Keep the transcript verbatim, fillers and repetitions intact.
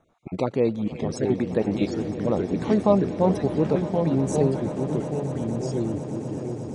而家嘅兒童性別定義可能會推翻聯邦政府對變性